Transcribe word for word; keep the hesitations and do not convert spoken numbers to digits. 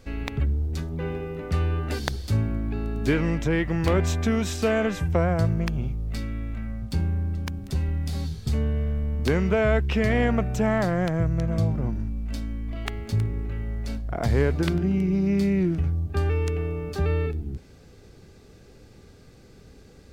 Didn't take much to satisfy me. Then there came a time in autumn I had to leave.